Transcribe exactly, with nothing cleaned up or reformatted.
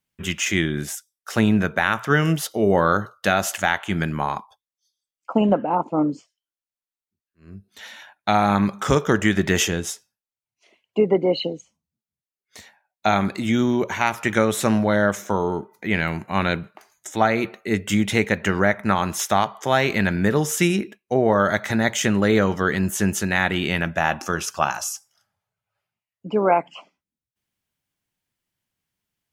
would you choose? Clean the bathrooms or dust, vacuum, and mop? Clean the bathrooms. Mm-hmm. Um, cook or do the dishes? Do the dishes. Um, you have to go somewhere for, you know, on a flight. Do you take a direct nonstop flight in a middle seat or a connection layover in Cincinnati in a bad first class? Direct.